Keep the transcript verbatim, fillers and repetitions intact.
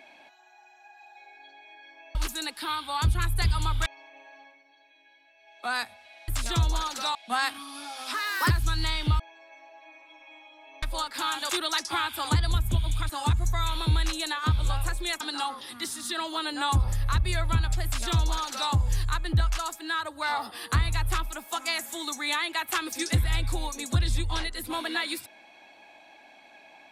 In the convo, I'm trying to stack on my brain. What? You don't want to go. What? Why's my name up for a condo? Shoot it like pronto. Light up my smoke, I'm crushed. I prefer all my money in an envelope. Touch me, I'm a no. This shit you don't want to know. I be around the places you don't want to go. I've been ducked off and out of the world. I ain't got time for the fuck ass foolery. I ain't got time if you is ain't cool with me. What is you on at this moment? Now you.